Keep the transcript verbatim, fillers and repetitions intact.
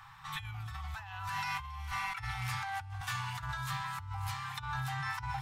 to the valley.